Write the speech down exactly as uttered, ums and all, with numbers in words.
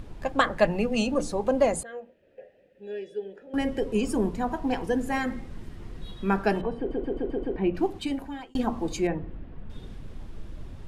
Các bạn cần lưu ý một số vấn đề sau. Người dùng không nên tự ý dùng theo các mẹo dân gian, mà cần có sự, sự, sự, sự, sự thầy thuốc chuyên khoa y học cổ truyền.